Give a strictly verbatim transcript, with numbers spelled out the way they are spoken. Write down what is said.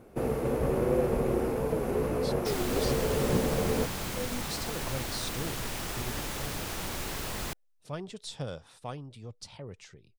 Just tell a great story. Find your turf, find your territory.